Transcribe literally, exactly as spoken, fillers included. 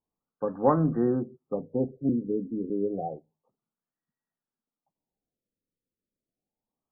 but one day your destiny will be realized.